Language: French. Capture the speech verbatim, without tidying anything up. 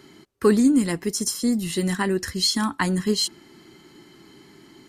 Pauline est la petite-fille du général autrichien Heinrich.